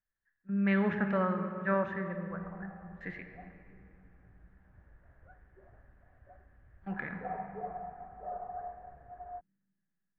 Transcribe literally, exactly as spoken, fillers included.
Me gusta todo. Yo soy de muy buen comer. Sí, sí. Ok.